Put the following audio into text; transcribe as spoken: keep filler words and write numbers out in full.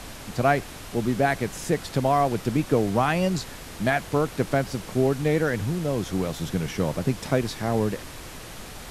tonight. We'll be back at six tomorrow with D'Amico Ryans, Matt Burke, defensive coordinator, and who knows who else is going to show up. I think Titus Howard